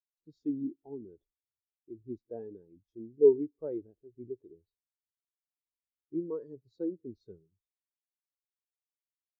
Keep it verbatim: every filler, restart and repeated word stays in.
to see you honoured in his day and age. And Lord, we pray that as we look at this, we might have the same concerns